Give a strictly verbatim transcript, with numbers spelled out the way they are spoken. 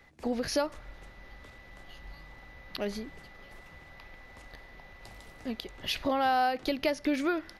Pour ouvrir ça? Vas-y. Ok, je prends la... quel casque que je veux?